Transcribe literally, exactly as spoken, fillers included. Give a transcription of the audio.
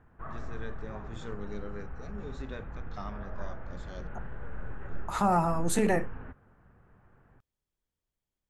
जैसे रहते हैं ऑफिसर वगैरह रहते हैं, उसी टाइप का काम रहता है आपका शायद। हाँ हाँ, उसी टाइप।